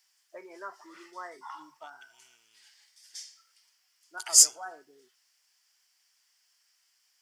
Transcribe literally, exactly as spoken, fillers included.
ẹni na ko ni mu aye din pa na awe why dey